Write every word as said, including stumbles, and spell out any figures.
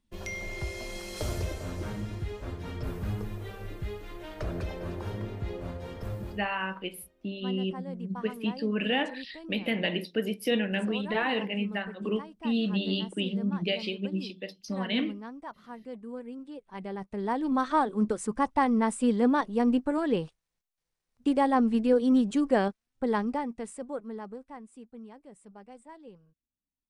Da questi, Manakala questi tour, mettendo a disposizione una guida e organizzando gruppi di dieci quindici persone. Menganggap harga dua ringgit adalah terlalu mahal untuk sukatan nasi lemak yang diperoleh. Di dalam video ini juga, pelanggan tersebut melabelkan si peniaga sebagai zalim.